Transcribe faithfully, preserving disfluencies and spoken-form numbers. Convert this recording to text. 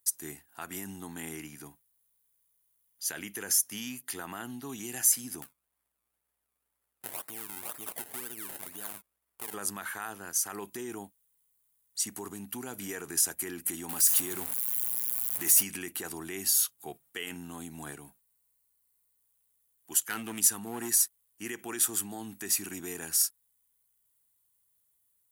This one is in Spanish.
habiéndome herido. Salí tras ti clamando y era sido. Allá, por las majadas, al otero, si por ventura vierdes aquel que yo más quiero, decidle que adolezco, peno y muero. Buscando mis amores, iré por esos montes y riberas.